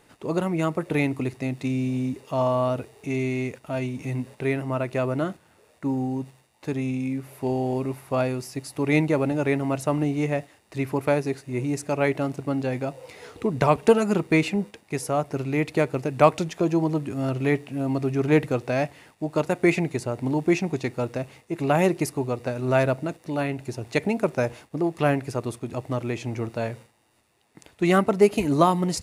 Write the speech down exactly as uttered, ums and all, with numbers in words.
तो अगर हम यहाँ पर ट्रेन को लिखते हैं T R A I N, train हमारा क्या बना to three four five six, तो रेन क्या बनेगा, रेन हमारे सामने ये है थ्री फोर फाइव सिक्स, यही इसका राइट आंसर बन जाएगा। तो डॉक्टर अगर पेशेंट के साथ रिलेट क्या करता है, डॉक्टर का जो मतलब रिलेट मतलब जो रिलेट करता है वो करता है पेशेंट के साथ, मतलब वो पेशेंट को चेक करता है। एक लायर किसको करता है, लायर अपना क्लाइंट के साथ चेक नहीं करता है, मतलब वो क्लाइंट के साथ उसको अपना रिलेशन जोड़ता है। तो यहाँ पर देखें लॉ